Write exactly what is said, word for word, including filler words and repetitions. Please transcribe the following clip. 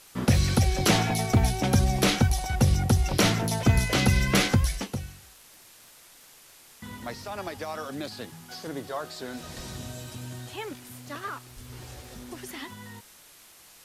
My son and my daughter are missing. It's gonna be dark soon. Tim, stop. What was that?